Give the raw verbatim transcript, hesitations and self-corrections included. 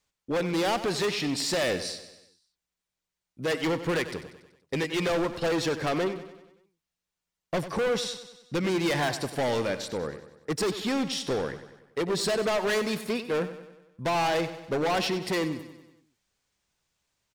when the opposition says that you're predictable and that you know what plays are coming, of course the media has to follow that story. It's a huge story. It was said about Randy Fichtner by the Washington